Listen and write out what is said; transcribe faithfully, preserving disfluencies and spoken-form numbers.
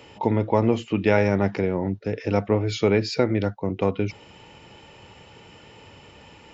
come quando studiai Anacreonte e la professoressa mi raccontò del